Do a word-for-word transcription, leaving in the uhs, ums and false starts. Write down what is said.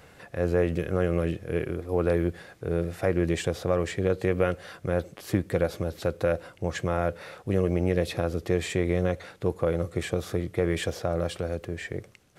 Ez egy nagyon nagy oldalú fejlődés lesz a város életében, mert szűk keresztmetszete most már ugyanúgy, mint Nyíregyháza térségének, Tokajnak is az, hogy kevés a szállás lehetőség.